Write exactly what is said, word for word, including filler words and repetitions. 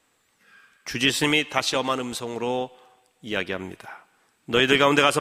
주지스님이 다시 엄한 음성으로 이야기합니다. 너희들 가운데 가서